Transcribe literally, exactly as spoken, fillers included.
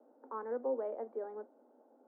honorable way of dealing with